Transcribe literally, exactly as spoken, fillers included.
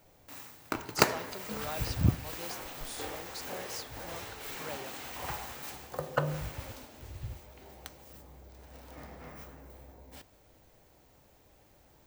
Its title derives from Modest Mussorgskay's work Raya.